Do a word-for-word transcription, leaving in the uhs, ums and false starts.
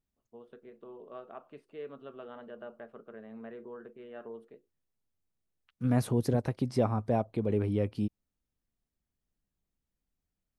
हो सके तो अ, आप किसके मतलब लगाना ज़्यादा प्रेफर कर रहे हैं, मैरीगोल्ड के या रोज़ के? मैं सोच रहा था कि जहाँ पे आपके बड़े भैया की